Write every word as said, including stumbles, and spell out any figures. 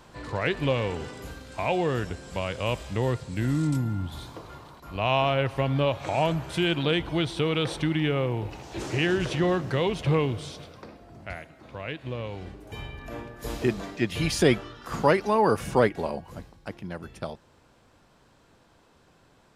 Kreitlow, powered by Up North News. Live from the haunted Lake Wissota studio, here's your ghost host, Pat Kreitlow. Did did he say Kreitlow or Freightlow? I, I can never tell.